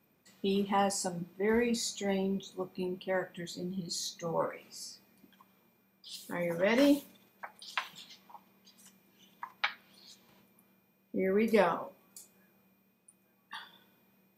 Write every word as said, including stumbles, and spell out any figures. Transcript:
He has some very strange looking characters in his stories. Are you ready? Here we go.